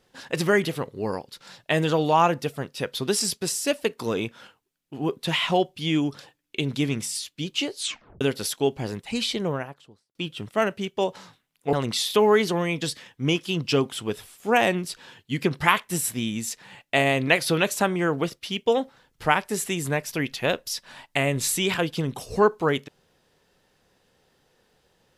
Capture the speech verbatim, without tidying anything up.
It's a very different world. And there's a lot of different tips. So this is specifically to help you in giving speeches, whether it's a school presentation or an actual speech in front of people, or telling stories, or just making jokes with friends. You can practice these. And next, so next time you're with people, practice these next three tips and see how you can incorporate them